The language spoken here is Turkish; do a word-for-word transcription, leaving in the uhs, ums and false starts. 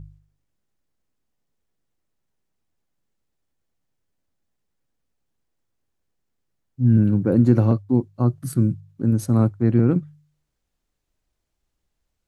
Hmm, bence de haklı, haklısın. Ben de sana hak veriyorum.